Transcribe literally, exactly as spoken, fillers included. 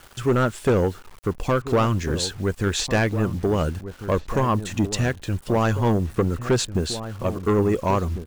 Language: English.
were not filled for park loungers with their stagnant blood are prompt to detect and fly home from the crispness of early autumn.